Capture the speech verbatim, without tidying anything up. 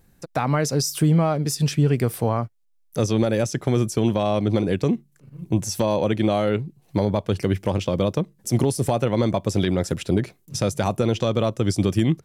damals als Streamer ein bisschen schwieriger vor? Also meine erste Konversation war mit meinen Eltern und das war original, Mama, Papa, ich glaube, ich brauche einen Steuerberater. Zum großen Vorteil war mein Papa sein Leben lang selbstständig. Das heißt, er hatte einen Steuerberater, wir sind dorthin.